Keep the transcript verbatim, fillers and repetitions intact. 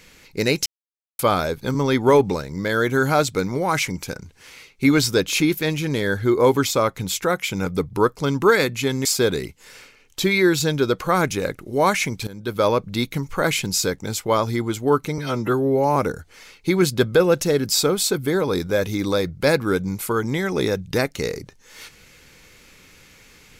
In eighteen five, Emily Roebling married her husband, Washington. He was the chief engineer who oversaw construction of the Brooklyn Bridge in New York City. Two years into the project, Washington developed decompression sickness while he was working underwater. He was debilitated so severely that he lay bedridden for nearly a decade.